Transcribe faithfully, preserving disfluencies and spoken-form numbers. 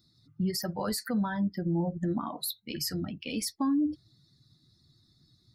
Use a voice command to move the mouse based on my gaze point.